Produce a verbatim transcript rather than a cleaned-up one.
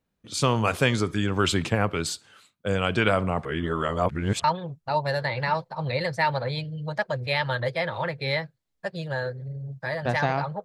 some of my things at the university campus, and I did have an opportunity here. Không, đâu phải tai nạn đâu. Ông nghĩ làm sao mà tự nhiên nguyên tắc bình ga mà để cháy nổ này kia? Tất nhiên là phải làm sao, sao? Ông hút